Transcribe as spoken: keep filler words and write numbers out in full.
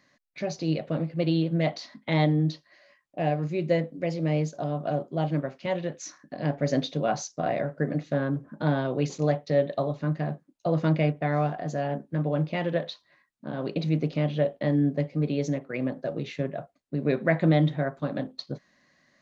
trustee appointment committee met and uh, reviewed the resumes of a large number of candidates uh, presented to us by a recruitment firm. Uh, we selected Olafunke, Olafunke Barrower as our number one candidate. Uh, we interviewed the candidate, and the committee is in agreement that we should we would recommend her appointment to the